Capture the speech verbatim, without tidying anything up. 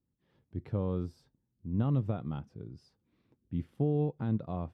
because none of that matters. Before and after